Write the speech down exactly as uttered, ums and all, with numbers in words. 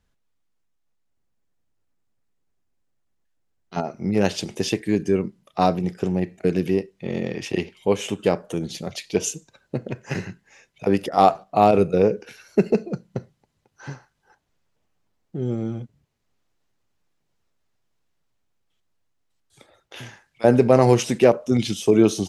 Ha, Miraç'cığım teşekkür ediyorum. Abini kırmayıp böyle bir e, şey hoşluk yaptığın için açıkçası. Tabii ki A- Ağrı Dağı. Ee, Ben de bana hoşluk yaptığın için soruyorsun